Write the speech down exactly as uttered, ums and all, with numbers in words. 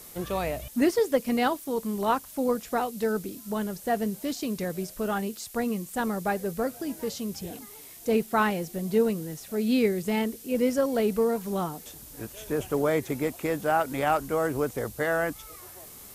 enjoy it. This is the Canal Fulton Lock four Trout Derby, one of seven fishing derbies put on each spring and summer by the Berkeley fishing team. Dave Fry has been doing this for years, and it is a labor of love. It's just a way to get kids out in the outdoors with their parents